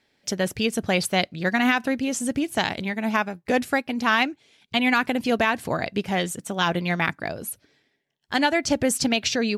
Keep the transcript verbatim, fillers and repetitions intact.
to this pizza place that you're going to have three pieces of pizza and you're going to have a good freaking time and you're not going to feel bad for it because it's allowed in your macros. Another tip is to make sure you